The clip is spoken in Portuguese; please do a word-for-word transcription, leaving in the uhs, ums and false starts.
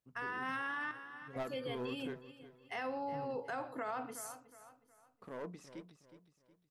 Ah, Do lado aquele pro outro. ali é o, é o Krobs. Krobs? Que, que,